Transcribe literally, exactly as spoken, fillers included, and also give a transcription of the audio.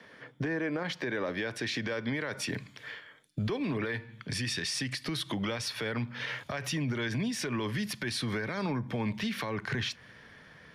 de renaștere la viață și de admirație. Domnule, zise Sixtus cu glas ferm, ați îndrăznit să loviți pe suveranul pontif al creștinilor.